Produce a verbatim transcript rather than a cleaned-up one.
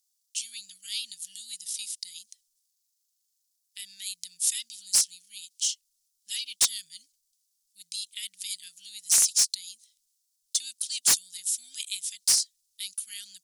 during the reign of Louis the fifteenth and made them fabulously rich, they determined, with the advent of Louis the sixteenth, to eclipse all their former efforts and crown the